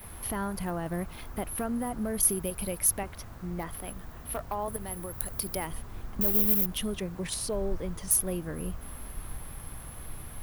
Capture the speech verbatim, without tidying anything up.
Found, however, that from that mercy they could expect nothing, for all the men were put to death, and the women and children were sold into slavery.